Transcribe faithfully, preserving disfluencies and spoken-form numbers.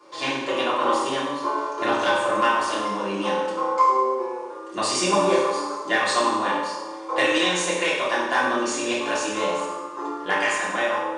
gente que no conocíamos, que nos transformamos en un movimiento. Nos hicimos viejos, ya no somos nuevos. Terminé en secreto cantando mis siniestras ideas. La casa nueva